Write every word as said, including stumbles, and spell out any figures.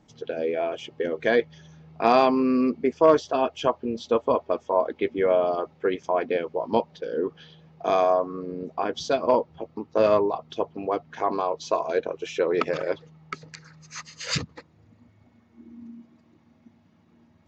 today uh, should be okay. Um, before I start chopping stuff up, I thought I'd give you a brief idea of what I'm up to. Um, I've set up the laptop and webcam outside. I'll just show you here.